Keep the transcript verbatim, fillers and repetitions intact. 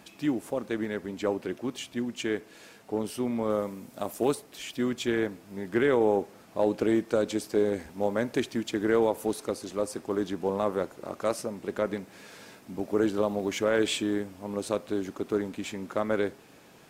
știu foarte bine prin ce au trecut, știu ce consum a fost, știu ce greu au trăit aceste momente, știu ce greu a fost ca să-și lase colegii bolnavi acasă. Am plecat din București de la Mogoșoaia și am lăsat jucătorii închiși în camere.